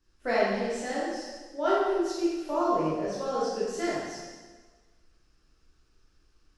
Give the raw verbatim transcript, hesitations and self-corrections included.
Friend, he says, one can speak folly as well as good sense.